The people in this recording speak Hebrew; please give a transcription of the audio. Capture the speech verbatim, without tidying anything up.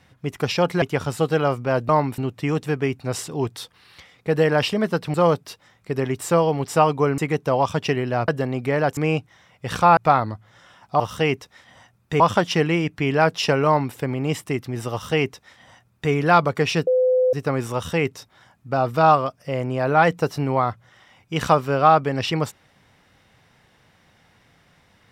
מתקשות להתייחסות אליו באדום, בנותיות ובהתנשאות. כדי להשלים את התמוזות, כדי ליצור מוצר גולמי, להציג את האורחת שלי לעד, אני גאה לעצמי אחד פעם. האורחית, האורחת שלי היא פעילת שלום, פמיניסטית, מזרחית, פעילה בקשת המזרחית, בעבר אה, ניהלה את התנועה, היא חברה בנשים